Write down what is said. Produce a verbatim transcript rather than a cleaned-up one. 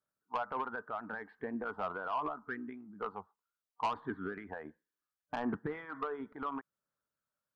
whatever the contracts, tenders are there, all are pending because of cost is very high. And pay by kilometer